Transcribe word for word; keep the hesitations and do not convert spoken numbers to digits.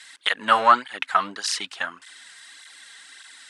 yet no one had come to seek him.